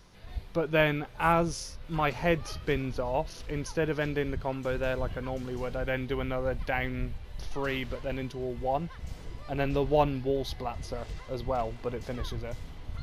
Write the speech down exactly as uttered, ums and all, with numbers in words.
But then, as my head spins off, instead of ending the combo there like I normally would, I then do another down three, but then into a one. And then the one wall splats her as well, but it finishes her.